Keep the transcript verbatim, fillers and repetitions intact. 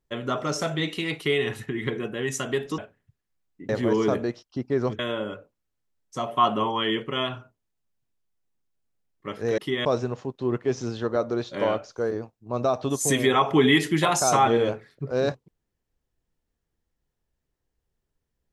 Deve dar pra saber quem é quem, né? Tá ligado? Já devem saber tudo É, de vai saber olho. o que, que, que eles vão É, safadão aí pra, pra ficar que é. fazer no futuro com esses jogadores É. tóxicos aí. Mandar tudo pra, Se um, virar político, pra já sabe, né? cadeia. É,